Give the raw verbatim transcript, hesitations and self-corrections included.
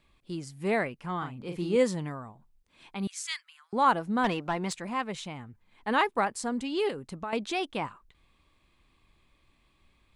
He's very kind, if he is an earl, and he sent me a lot of money by Mister Havisham, and I've brought some to you to buy Jake out."